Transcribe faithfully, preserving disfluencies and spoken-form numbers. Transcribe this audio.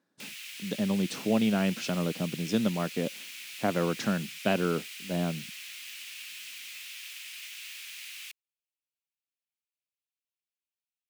and only twenty-nine percent of the companies in the market have a return better than